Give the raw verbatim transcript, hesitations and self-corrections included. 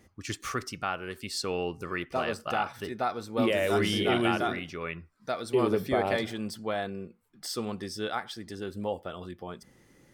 which was pretty bad. And if you saw the replay that was of that, daft. The, that was well, yeah, really bad was, that, rejoin. That was one of the few bad. occasions when someone deser- actually deserves more penalty points.